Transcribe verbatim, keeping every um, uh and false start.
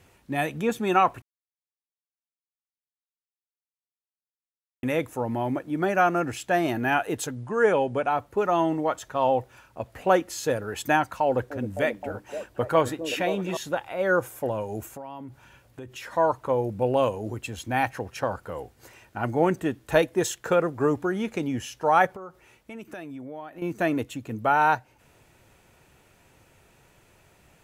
Now it gives me an opportunity an egg for a moment. You may not understand. Now it's a grill, but I've put on what's called a plate setter. It's now called a convector because it changes the airflow from the charcoal below, which is natural charcoal. Now, I'm going to take this cut of grouper. You can use striper, anything you want, anything that you can buy.